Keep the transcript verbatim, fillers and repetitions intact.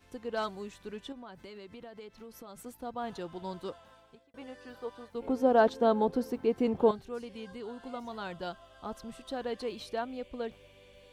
gram uyuşturucu madde ve bir adet ruhsansız tabanca bulundu. iki bin üç yüz otuz dokuz araçla motosikletin kontrol edildiği uygulamalarda altmış üç araca işlem yapılır.